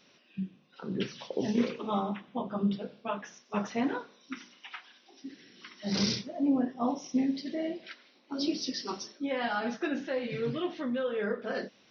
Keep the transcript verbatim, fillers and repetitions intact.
I'm just cold. And uh, welcome to Rox Roxana. And anyone else new today? I was here six months ago. Yeah, I was going to say you were a little familiar, but